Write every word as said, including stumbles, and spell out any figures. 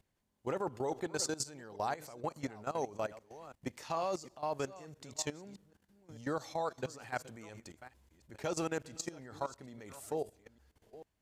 Whatever brokenness is in your life, I want you to know, like, because of an empty tomb, your heart doesn't have to be empty. Because of an empty tomb, your heart can be made full.